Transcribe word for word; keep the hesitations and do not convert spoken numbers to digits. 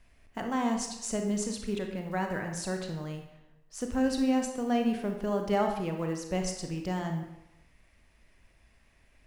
At last, said Missus Peterkin rather uncertainly, "Suppose we ask the lady from Philadelphia what is best to be done."